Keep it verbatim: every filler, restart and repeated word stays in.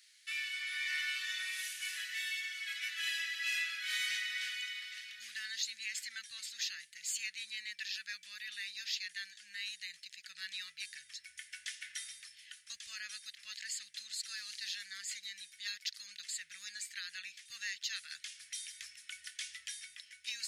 U današnjim vijestima poslušajte. Sjedinjene države oborile još jedan neidentifikovani objekat. Oporavak od potresa u Turskoj otežan nasiljenim pljačkom dok se broj nastradalih povećava. I u